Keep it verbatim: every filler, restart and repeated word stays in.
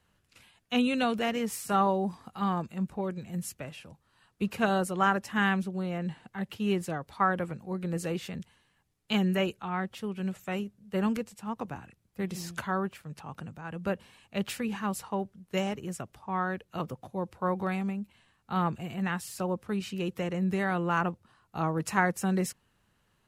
And, you know, that is so um, important and special, because a lot of times when our kids are part of an organization and they are children of faith, they don't get to talk about it. They're discouraged mm-hmm. from talking about it. But at Treehouse Hope, that is a part of the core programming, um, and, and I so appreciate that. And there are a lot of uh, retired Sunday